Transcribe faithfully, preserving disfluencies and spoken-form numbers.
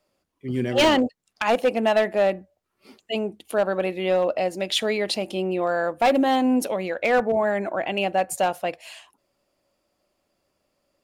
You never and know. I think another good thing for everybody to do is make sure you're taking your vitamins or your Airborne or any of that stuff. Like